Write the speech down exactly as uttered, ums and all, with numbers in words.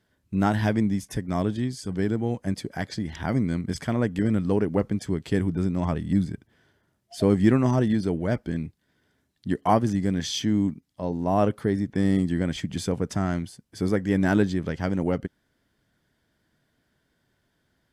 not having these technologies available and to actually having them is kind of like giving a loaded weapon to a kid who doesn't know how to use it. So if you don't know how to use a weapon, you're obviously going to shoot a lot of crazy things. You're going to shoot yourself at times. So it's like the analogy of like having a weapon.